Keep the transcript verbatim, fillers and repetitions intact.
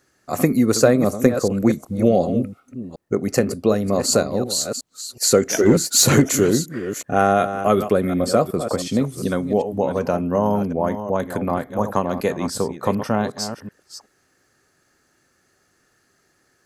I think you were saying, I think on week one, that we tend to blame ourselves. So true, so true. Uh, I was blaming myself. I was questioning, you know, what what have I done wrong? Why why couldn't I? Why can't I get these sort of contracts?